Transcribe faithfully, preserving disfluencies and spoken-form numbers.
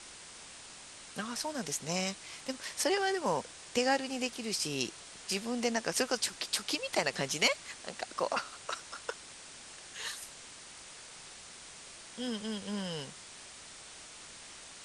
ああ、そうなんですね。でも、それはでも、手軽にできるし、自分でなんか、それこそ貯金、貯金みたいな感じね。なんかこう。うんうんうん。